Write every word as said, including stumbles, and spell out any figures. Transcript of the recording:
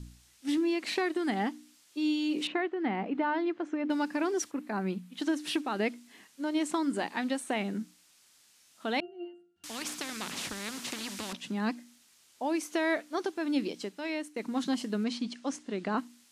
Brzmi jak chardonnay i chardonnay idealnie pasuje do makaronu z kurkami. I czy to jest przypadek? No nie sądzę, I'm just saying. Kolejny jest oyster mushroom, czyli boczniak. Oyster, no to pewnie wiecie, to jest, jak można się domyślić, ostryga.